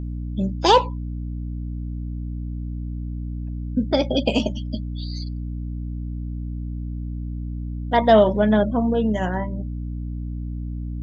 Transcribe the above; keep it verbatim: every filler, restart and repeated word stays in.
Tết. Bắt đầu bắt đầu thông minh rồi.